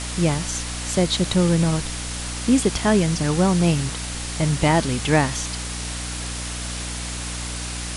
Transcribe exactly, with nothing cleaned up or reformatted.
"Yes," said Chateau Renaud. "These Italians are well named and badly dressed."